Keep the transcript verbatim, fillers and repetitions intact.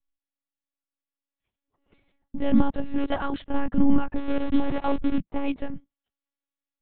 Der moatte hurde ôfspraken oan makke wurde mei de autoriteiten.